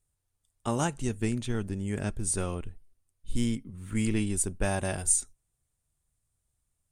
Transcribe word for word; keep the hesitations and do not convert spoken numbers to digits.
Unlike the Avenger of the new episode, he really is a badass.